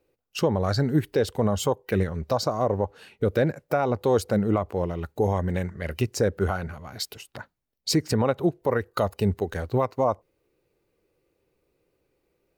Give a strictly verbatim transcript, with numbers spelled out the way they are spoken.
Suomalaisen yhteiskunnan sokkeli on tasa-arvo, joten täällä toisten yläpuolelle kohoaminen merkitsee pyhäinhäväistystä. Siksi monet upporikkaatkin pukeutuvat vaatteisiin